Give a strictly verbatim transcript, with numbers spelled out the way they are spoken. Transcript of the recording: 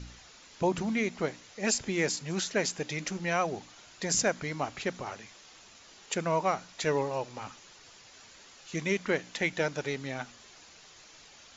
ဗုဒ္ဓဟူးနေ့အတွက် เอส บี เอส News Flash သတင်းထူးများကိုတင်ဆက်ပေးမှာဖြစ်ပါတယ်။ကျွန်တော်က Gerald အောင်ပါ။ယနေ့အတွက်ထိပ်တန်းသတင်းများ